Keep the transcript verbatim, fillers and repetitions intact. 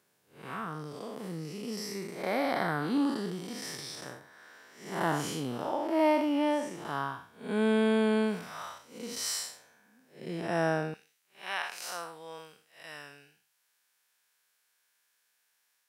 Mm. Um, ja, gewoon. Um,